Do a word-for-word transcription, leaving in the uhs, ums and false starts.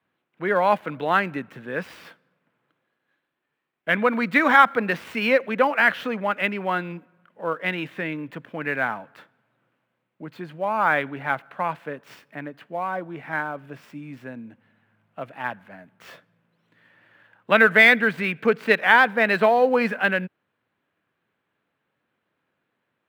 We are often blinded to this. And when we do happen to see it, we don't actually want anyone or anything to point it out, which is why we have prophets, and it's why we have the season of Advent. Leonard van der Zee puts it, Advent is always an